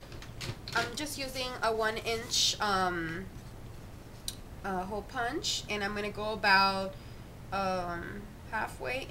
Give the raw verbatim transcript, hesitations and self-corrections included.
I'm just using a one inch um, uh, hole punch, and I'm going to go about um, halfway